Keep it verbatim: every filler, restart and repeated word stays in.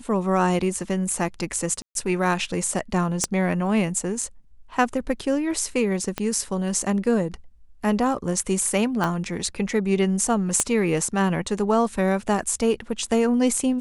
Several varieties of insect existence we rashly set down as mere annoyances have their peculiar spheres of usefulness and good, and doubtless these same loungers contribute in some mysterious manner to the welfare of that state which they only seem